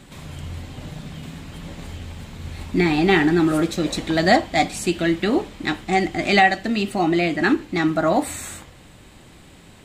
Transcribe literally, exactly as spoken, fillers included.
Nine ആണ് നമ്മളോട് ചോദിച്ചിട്ടുള്ളത്. ദാറ്റ് ഈസ് ഈക്വൽ ടു എല്ലായിടത്തും ഈ ഫോമിൽ എഴുതണം. Number of